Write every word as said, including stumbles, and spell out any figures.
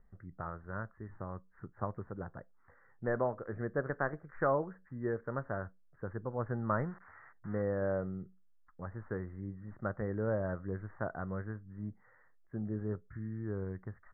Puis parle-en, tu sais, sors, sors tout ça de la tête. Mais bon, je m'étais préparé quelque chose, puis euh, finalement, ça ça s'est pas passé de même. Mais, euh, ouais, c'est ça. J'ai dit ce matin-là, elle voulait juste, elle m'a juste dit, tu ne désires plus, euh, qu'est-ce qui